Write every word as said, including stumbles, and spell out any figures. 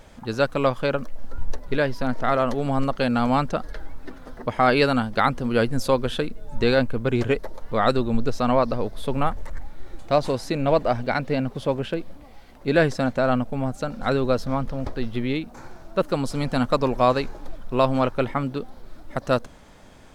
جزاك الله خيرا إلهي سبحانه وتعالى أمها النقينا مانتا waxaa iyadana gacanta mujaahidiin soo gashay deegaanka Bariire oo cadowga muddo sanawaad ah oo ku sugnaa taasoo si nabad ah gacanteena ku soo gashay Ilaahay subhanahu wa ta'ala ku mahadsan cadowgaas maanta uu qeybiyay dadka muslimiintana ka dulqaaday Allahumma lakal hamdu hatta